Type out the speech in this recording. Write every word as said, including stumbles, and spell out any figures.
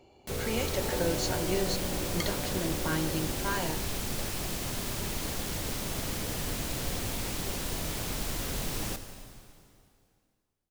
Creator codes are used in document binding prior.